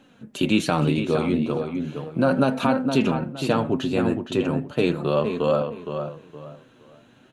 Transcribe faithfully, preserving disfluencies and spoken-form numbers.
体力上的一个运动。那那它这种相互之间的这种配合和和